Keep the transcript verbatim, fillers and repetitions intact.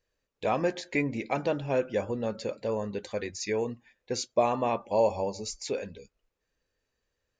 Damit ging die anderthalb Jahrhunderte dauernde Tradition des Barmer Brauhauses zu Ende.